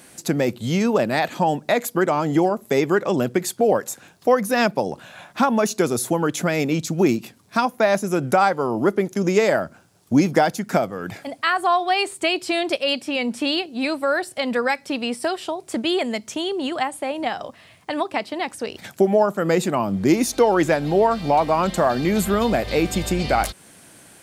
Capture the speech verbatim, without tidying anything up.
to make you an at-home expert on your favorite Olympic sports. For example, how much does a swimmer train each week? How fast is a diver ripping through the air? We've got you covered. And as always, stay tuned to A T and T, U-verse, and DirecTV Social to be in the Team U S A Know. And we'll catch you next week. For more information on these stories and more, log on to our newsroom at A T T dot com.